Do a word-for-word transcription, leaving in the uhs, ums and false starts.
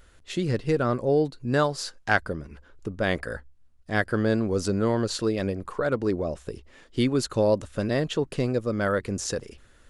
She had hit on old Nels Ackerman, the banker. Ackerman was enormously and incredibly wealthy. He was called the financial king of American City.